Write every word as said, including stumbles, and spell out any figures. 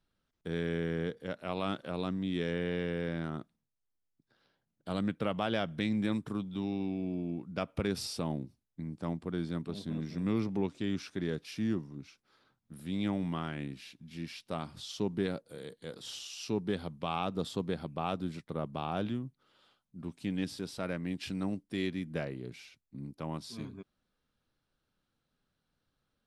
É, é- ela, ela me é, ela me trabalha bem dentro do, da pressão. Então, por exemplo, assim, os Uhum. meus bloqueios criativos vinham mais de estar sober, é, é, soberbada, soberbado de trabalho, do que necessariamente não ter ideias. Então, assim, Uhum.